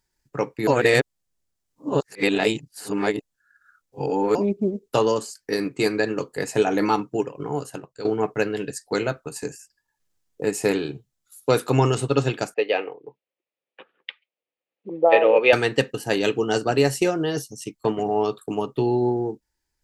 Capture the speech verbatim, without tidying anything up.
propio o el ahí o uh-huh. Todos entienden lo que es el alemán puro, ¿no? O sea, lo que uno aprende en la escuela, pues es, es el, pues como nosotros el castellano, ¿no? Vale. Pero obviamente pues hay algunas variaciones, así como, como tú